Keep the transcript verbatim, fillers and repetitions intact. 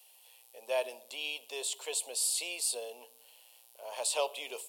and that indeed this Christmas season uh, has helped you to